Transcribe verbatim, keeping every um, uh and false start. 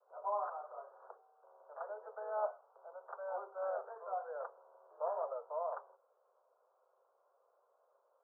En inte med, en inte med, en inte med. Ta det, ta det.